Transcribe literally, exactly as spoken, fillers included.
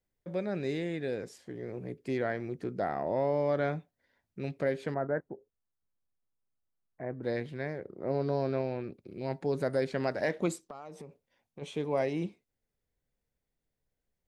Bananeiras, foi um retiro aí muito da hora, num prédio chamado Eco... É Brejo, né? Ou no, no, numa pousada aí chamada Ecoespaço. Não chegou aí?